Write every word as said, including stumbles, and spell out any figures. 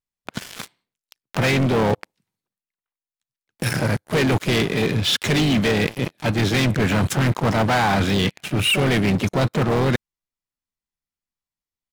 Prendo eh, quello che eh, scrive eh, ad esempio Gianfranco Ravasi sul Sole ventiquattro Ore,